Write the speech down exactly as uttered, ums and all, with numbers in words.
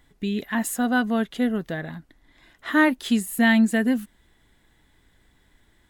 بی عصا و وارکر رو دارن. هر کی زنگ زده